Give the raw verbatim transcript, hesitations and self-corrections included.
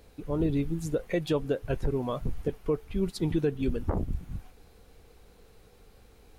It only reveals the edge of the atheroma that protrudes into the lumen.